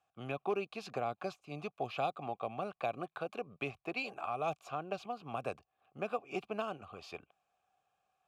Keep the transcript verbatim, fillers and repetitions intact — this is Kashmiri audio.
مےٚ کوٚر أکس گراكس تہنٛدِ پوشاک مکمل کرنہٕ خٲطرٕ بہترین آلات ژھانڈنس منٛز مدد۔ مےٚ گوٚو اطمینان حٲصل۔